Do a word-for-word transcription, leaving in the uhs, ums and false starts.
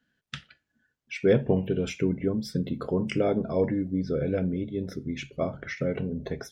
Schwerpunkte des Studiums sind die Grundlagen audiovisueller Medien sowie Sprachgestaltung und Textverarbeitung.